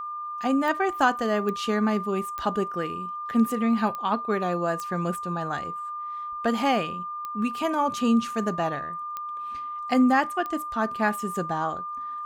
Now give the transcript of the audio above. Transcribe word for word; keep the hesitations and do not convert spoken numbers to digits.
I never thought that I would share my voice publicly, considering how awkward I was for most of my life. But hey, we can all change for the better. And that's what this podcast is about.